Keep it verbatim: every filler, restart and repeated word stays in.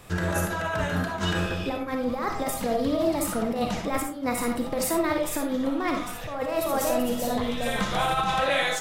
La humanidad las prohíbe y las condena. Las minas antipersonal son inhumanas. Por eso, Por eso son ilegales.